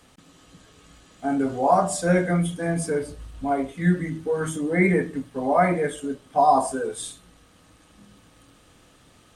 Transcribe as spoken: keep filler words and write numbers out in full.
Under what circumstances might you be persuaded to provide us with passes?